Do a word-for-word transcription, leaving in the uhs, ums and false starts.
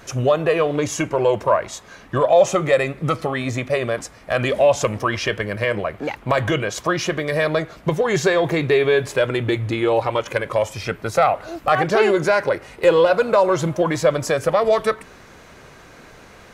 It's one day only, super low price. You're also getting the three easy payments and the awesome free shipping and handling. Yeah. My goodness, free shipping and handling. Before you say, okay, David, Stephanie, big deal. How much can it cost to ship this out? I can tell you exactly. eleven dollars and forty-seven cents. If I walked up